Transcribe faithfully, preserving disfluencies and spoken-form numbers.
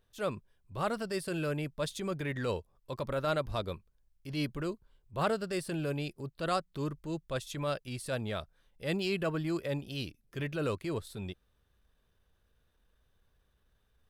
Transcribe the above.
స్ట్రం భారతదేశంలోని పశ్చిమ గ్రిడ్లో ఒక ప్రధాన భాగం, ఇది ఇప్పుడు భారతదేశంలోని ఉత్తర, తూర్పు, పశ్చిమ, ఈశాన్య ఎన్ఈడబ్ల్యూఎన్ఈ గ్రిడ్లలోకి వస్తుంది.